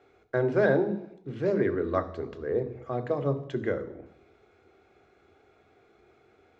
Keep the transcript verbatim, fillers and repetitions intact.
And then, very reluctantly, I got up to go.